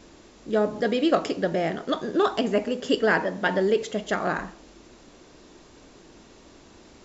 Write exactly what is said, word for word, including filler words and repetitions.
your the baby got kick the bear or not not not exactly kick lah but the leg stretch out lah